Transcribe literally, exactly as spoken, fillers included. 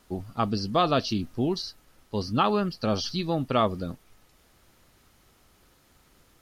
Aby zbadać jej puls, poznałem straszliwą prawdę.